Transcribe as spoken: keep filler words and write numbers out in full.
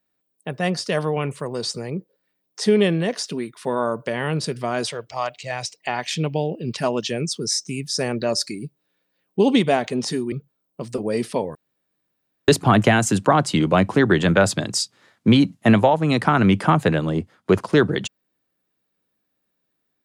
And thanks to everyone for listening. Tune in next week for our Barron's Advisor podcast, Actionable Intelligence with Steve Sandusky. We'll be back in two weeks of The Way Forward. This podcast is brought to you by ClearBridge Investments. Meet an evolving economy confidently with ClearBridge.